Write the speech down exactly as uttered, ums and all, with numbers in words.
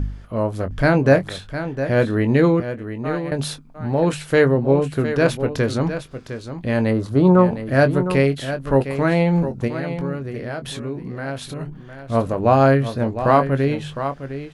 of the Pandects had renewed alliance most favorable to despotism, and his venal advocates proclaimed the emperor the absolute master of the lives and properties